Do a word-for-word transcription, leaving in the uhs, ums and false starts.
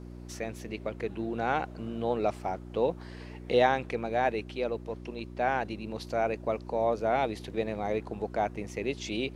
senza di qualcheduna non l'ha fatto, e anche magari chi ha l'opportunità di dimostrare qualcosa, visto che viene magari convocato in Serie C,